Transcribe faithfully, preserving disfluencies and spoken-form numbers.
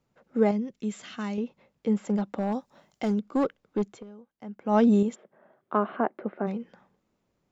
Rent is high in Singapore and good retail employees are hard to find.